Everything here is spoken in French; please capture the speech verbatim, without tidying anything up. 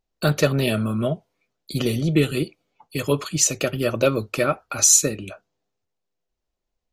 Interné un moment, il est libéré et reprit sa carrière d'avocat à Celle.